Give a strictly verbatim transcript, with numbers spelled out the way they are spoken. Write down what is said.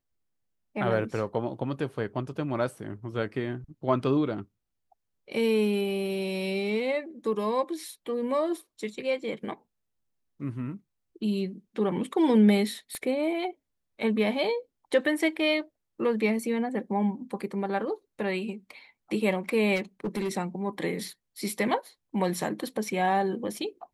¿Qué A ver, más? pero ¿cómo, cómo te fue? ¿Cuánto te demoraste? O sea, ¿qué, cuánto dura? Eh, duró, pues tuvimos, yo llegué ayer, ¿no? Ujú. Y duramos como un mes. Es que el viaje, yo pensé que los viajes iban a ser como un poquito más largos, pero dije, dijeron que utilizaban como tres sistemas, como el salto espacial o así.